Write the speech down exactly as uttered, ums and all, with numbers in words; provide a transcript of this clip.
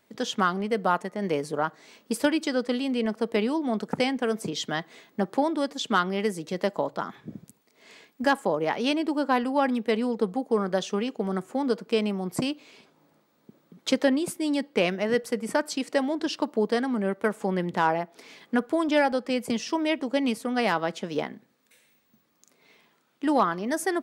të shmangni debatet e ndezura. Historitë që do të lindin në këtë periudhë mund të kthehen të rëndësishme. Në punë duhet të shmangni rreziqet e kota. Gaforja, jeni duke kaluar një periudhë të bukur në dashuri ku më në fund do të keni mundësi që të nisni një temë edhe pse disa çifte mund të shkëputen në mënyrë përfundimtare. Në punë gjëra do të ecin shumë mirë duke nisur nga java që vjen. Luani, nëse në